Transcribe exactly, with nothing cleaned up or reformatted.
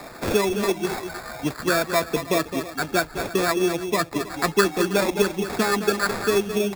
Yo niggas, you slap out the bucket. I got the style, we don't fuck it. I break a leg every time, then I say you